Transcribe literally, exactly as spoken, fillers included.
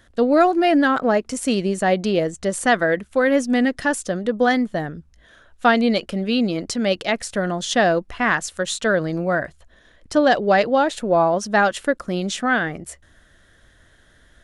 The world may not like to see these ideas dissevered, for it has been accustomed to blend them, finding it convenient to make external show pass for sterling worth, to let whitewashed walls vouch for clean shrines.